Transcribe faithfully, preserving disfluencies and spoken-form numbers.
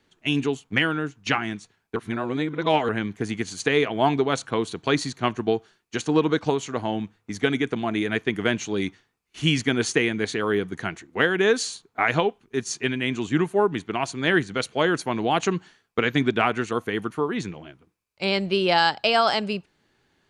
Angels, Mariners, Giants. They're you know, really able to guard him because he gets to stay along the West Coast, a place he's comfortable, just a little bit closer to home. He's going to get the money, and I think eventually he's going to stay in this area of the country. Where it is, I hope it's in an Angels uniform. He's been awesome there. He's the best player. It's fun to watch him, but I think the Dodgers are favored for a reason to land him. And the uh, A L M V P